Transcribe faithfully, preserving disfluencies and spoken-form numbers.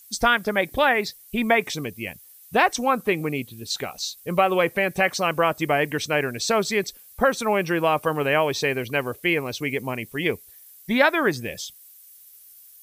it's time to make plays, he makes them at the end. That's one thing we need to discuss. And by the way, Fan Text Line brought to you by Edgar Snyder and Associates, personal injury law firm where they always say there's never a fee unless we get money for you. The other is this.